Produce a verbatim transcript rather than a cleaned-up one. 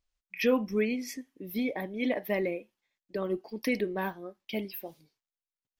Joe Breeze vit à Mill Valley, dans le comté de Marin, Californie.